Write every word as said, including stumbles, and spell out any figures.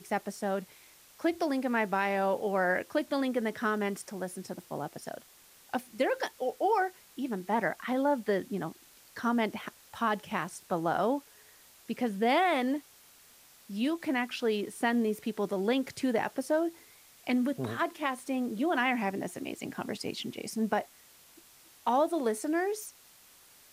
episode, click the link in my bio or click the link in the comments to listen to the full episode. Uh, there, or, or even better, I love the, you know, comment podcast below, because then you can actually send these people the link to the episode. And with mm-hmm. podcasting, you and I are having this amazing conversation, Jason, but all the listeners